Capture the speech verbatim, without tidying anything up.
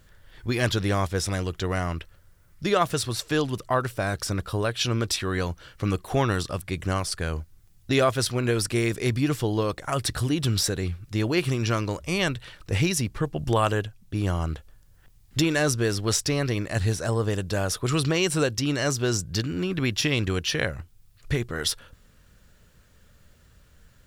We entered the office and I looked around. The office was filled with artifacts and a collection of material from the corners of Gignosco. The office windows gave a beautiful look out to Collegium City, the Awakening Jungle, and the hazy purple-blotted beyond. Dean Esbiz was standing at his elevated desk, which was made so that Dean Esbiz didn't need to be chained to a chair. Papers,